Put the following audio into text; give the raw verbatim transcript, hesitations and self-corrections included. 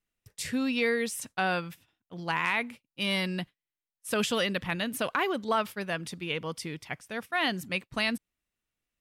two years of lag in social independence. So I would love for them to be able to text their friends, make plans